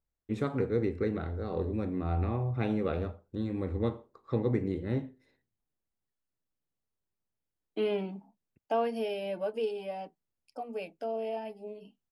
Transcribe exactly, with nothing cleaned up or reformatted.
kiểm soát được cái việc lên mạng xã hội của mình mà nó hay như vậy không, nhưng mình không có không có bị nghiện ấy. Ừ. Tôi thì bởi vì ờ, công việc tôi ờ,